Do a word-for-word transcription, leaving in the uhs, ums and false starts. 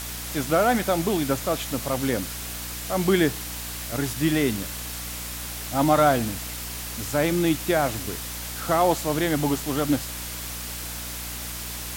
И с дарами там было недостаточно проблем. Там были разделения, аморальность, взаимные тяжбы, хаос во время богослужебных